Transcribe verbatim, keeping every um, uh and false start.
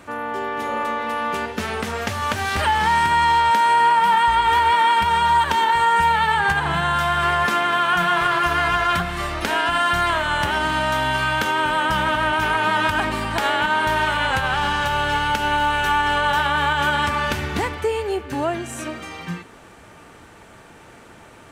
Да ты не бойся.